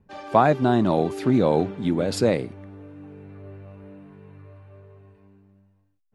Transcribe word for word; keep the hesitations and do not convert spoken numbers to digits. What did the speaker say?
five nine zero three zero U S A.